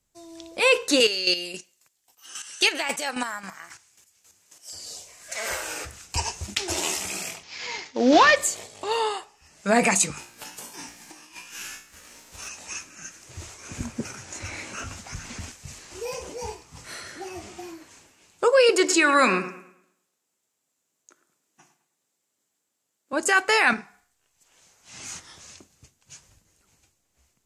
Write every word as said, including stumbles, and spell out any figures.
Iki, give that to Mama. What? Oh, I got you. Look what you did to your room. What's out there?